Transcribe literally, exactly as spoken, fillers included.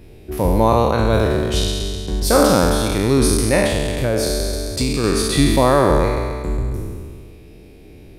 phone model and whether you're... Sometimes you can lose the connection because deeper is too far away.